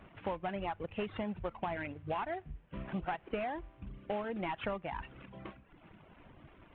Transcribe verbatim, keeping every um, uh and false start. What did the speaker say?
for running applications requiring water, compressed air, or natural gas.